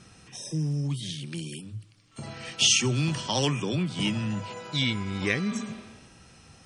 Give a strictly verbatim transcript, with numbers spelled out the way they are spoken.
呼已鸣，熊咆龙吟，引言。